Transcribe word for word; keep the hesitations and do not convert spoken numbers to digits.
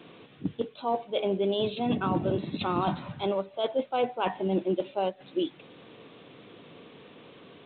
It topped the Indonesian albums chart and was certified platinum in the first week.